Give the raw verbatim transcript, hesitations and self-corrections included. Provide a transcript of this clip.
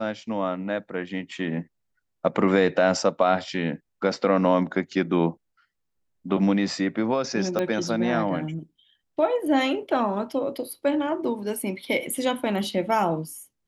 no ano, né? Para a gente aproveitar essa parte gastronômica aqui do, do município. E você, você está Daqui de pensando em aonde? B H. Pois é, então, eu tô, eu tô super na dúvida, assim, porque você já foi na Chevals?